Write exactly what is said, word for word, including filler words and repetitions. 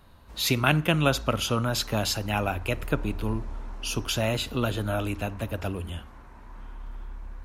Si manquen les persones que assenyala aquest capítol, succeeix la Generalitat de Catalunya.